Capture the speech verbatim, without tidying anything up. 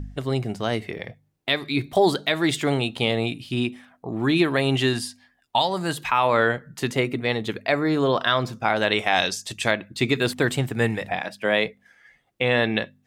of Lincoln's life here. Every, he pulls every string he can. He, he rearranges all of his power to take advantage of every little ounce of power that he has to try to, to get this thirteenth Amendment passed, right? And